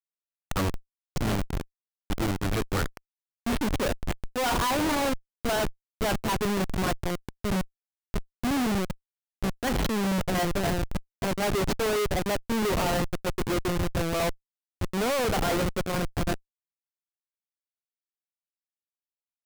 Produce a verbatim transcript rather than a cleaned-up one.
Well, I have loved having with my and uh, I love your stories. I love who you are and what you're doing in the world. I know the audience is going to